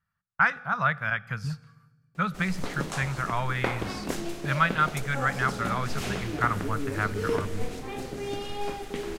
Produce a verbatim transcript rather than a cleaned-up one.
I, I like that, because yeah. those basic troop things are always, they might not be good right now, but they're always something that you kind of want to have in your army.